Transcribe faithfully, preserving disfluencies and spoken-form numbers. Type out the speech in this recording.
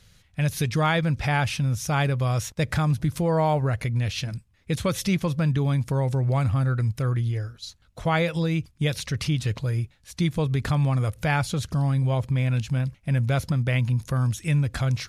And it's the drive and passion inside of us that comes before all recognition. It's what Stifel's been doing for over one hundred thirty years. Quietly, yet strategically, Stifel's become one of the fastest growing wealth management and investment banking firms in the country.